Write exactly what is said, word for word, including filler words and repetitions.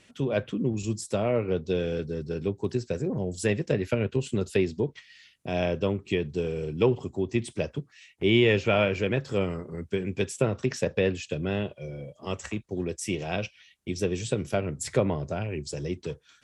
À tous nos auditeurs de, de, de l'autre côté du plateau, on vous invite à aller faire un tour sur notre Facebook, euh, donc de l'autre côté du plateau. Et euh, je, vais, je vais mettre un, un, une petite entrée qui s'appelle justement euh, « Entrée pour le tirage ». Et vous avez juste à me faire un petit commentaire et vous allez être